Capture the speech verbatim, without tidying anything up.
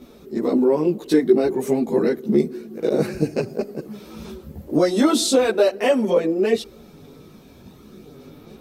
If I'm wrong, take the microphone, correct me. Uh, when you said the envoy nation,